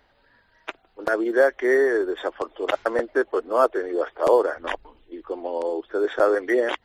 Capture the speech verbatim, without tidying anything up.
Una vida que desafortunadamente pues no ha tenido hasta ahora, ¿no? Y como ustedes saben bien,